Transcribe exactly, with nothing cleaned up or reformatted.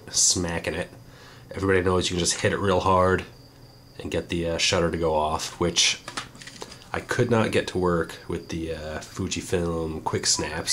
smacking it. Everybody knows you can just hit it real hard and get the uh, shutter to go off, which I could not get to work with the uh, Fujifilm Quick Snaps.